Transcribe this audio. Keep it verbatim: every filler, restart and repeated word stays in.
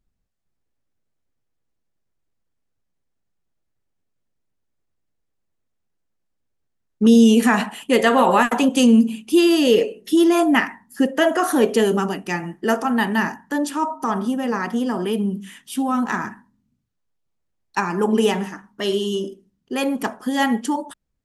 มีค่ะอยากจะบอกว่าจริงๆที่พี่เล่นน่ะคือเต้นก็เคยเจอมาเหมือนกันแล้วตอนนั้นน่ะเต้นชอบตอนที่เวลาที่เราเล่นช่วงอ่ะอ่าโรงเรียนค่ะไปเล่นกับเพื่อนช่วง